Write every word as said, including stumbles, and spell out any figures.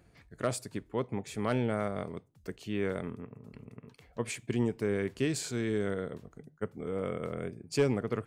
как раз-таки под максимально вот такие общепринятые кейсы, те, на которых